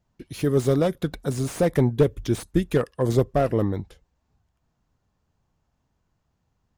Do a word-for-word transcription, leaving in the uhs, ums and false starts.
He was elected as the second Deputy Speaker of the Parliament.